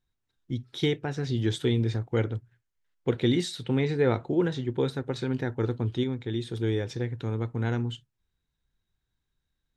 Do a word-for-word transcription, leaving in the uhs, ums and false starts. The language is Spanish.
¿Y qué pasa si yo estoy en desacuerdo? Porque listo, tú me dices de vacunas y yo puedo estar parcialmente de acuerdo contigo en que listo, lo ideal sería que todos nos vacunáramos,